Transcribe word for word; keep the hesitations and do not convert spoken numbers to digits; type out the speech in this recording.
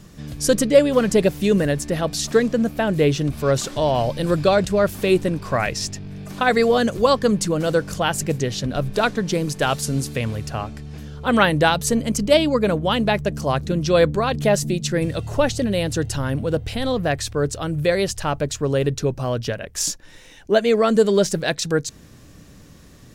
So today we want to take a few minutes to help strengthen the foundation for us all in regard to our faith in Christ. Hi everyone, welcome to another classic edition of Doctor James Dobson's Family Talk. I'm Ryan Dobson, and today we're going to wind back the clock to enjoy a broadcast featuring a question and answer time with a panel of experts on various topics related to apologetics. Let me run through the list of experts.